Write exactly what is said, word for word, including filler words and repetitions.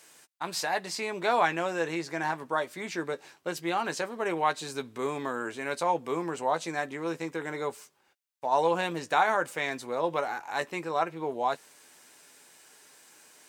I'm sad to see him go. I know that he's going to have a bright future, but let's be honest. Everybody watches the boomers. You know, it's all boomers watching that. Do you really think they're going to go f- follow him? His diehard fans will, but I, I think a lot of people watch.